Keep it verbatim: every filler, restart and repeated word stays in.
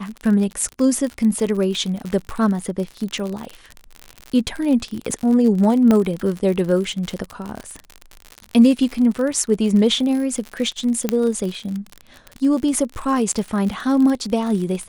from an exclusive consideration of the promise of a future life. Eternity is only one motive of their devotion to the cause. And if you converse with these missionaries of Christian civilization, you will be surprised to find how much value they